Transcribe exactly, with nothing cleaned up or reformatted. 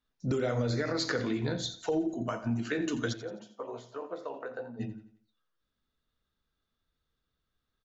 Durant les guerres carlines fou ocupat en diferents ocasions per les tropes del pretendent.